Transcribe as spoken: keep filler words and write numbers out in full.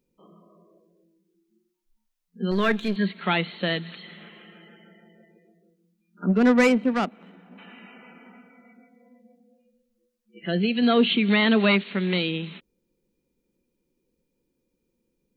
The Lord Jesus Christ said, I'm going to raise her up. Because even though she ran away from me,